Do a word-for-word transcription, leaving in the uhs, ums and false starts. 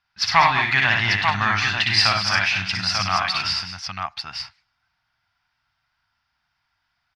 It's probably a good idea to merge the two subsections in the synopsis.